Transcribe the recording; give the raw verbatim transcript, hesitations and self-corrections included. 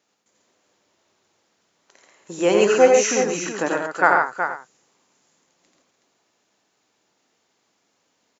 Я не хочу Виктора ка